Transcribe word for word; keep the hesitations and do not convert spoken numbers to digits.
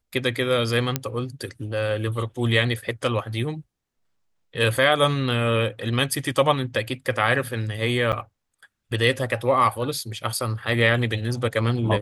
كده كده زي ما انت قلت ال- ليفربول يعني في حتة لوحديهم. آه، فعلا. آه، المان سيتي طبعا انت اكيد كنت عارف ان هي بدايتها كانت واقعة خالص، مش احسن حاجة يعني بالنسبة كمان